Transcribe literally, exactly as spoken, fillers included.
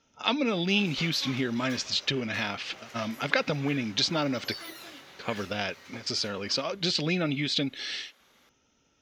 I'm going to lean Houston here minus this two and a half. Um, I've got them winning, just not enough to cover that necessarily. So I'll just lean on Houston.